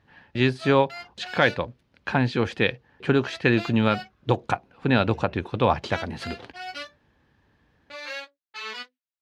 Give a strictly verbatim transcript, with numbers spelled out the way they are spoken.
事実上しっかりと監視をして協力している国はどこか、船はどこかということを明らかにする。